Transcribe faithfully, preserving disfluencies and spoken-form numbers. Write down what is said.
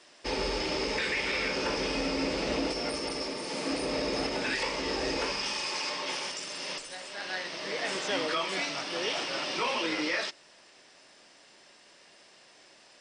Normally the S